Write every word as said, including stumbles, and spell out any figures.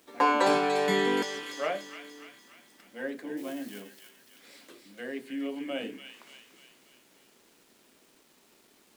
Right? Very cool banjo. Very few of them made.